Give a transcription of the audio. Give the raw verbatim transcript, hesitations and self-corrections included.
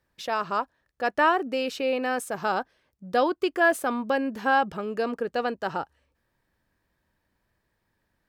शाः Qatar देशेन सह दौत्तिकसम्बन्धभङ्गं कृतवन्तः।